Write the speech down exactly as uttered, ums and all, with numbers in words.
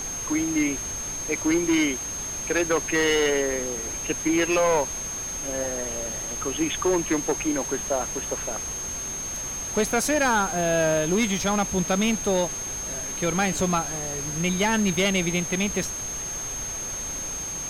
quindi, e quindi credo che, che Pirlo eh, così sconti un pochino questa, questo fatto. Questa sera eh, Luigi c'è un appuntamento eh, che ormai insomma eh, negli anni viene evidentemente